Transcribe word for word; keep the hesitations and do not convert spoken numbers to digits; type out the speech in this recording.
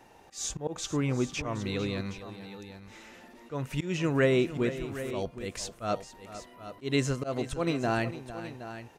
Smokescreen with Charmeleon. Confusion Ray with Vulpix, but it is a level twenty-nine.